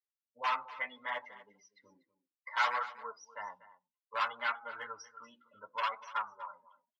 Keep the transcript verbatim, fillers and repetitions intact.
One can imagine these two, covered with sand, running up the little street in the bright sunlight.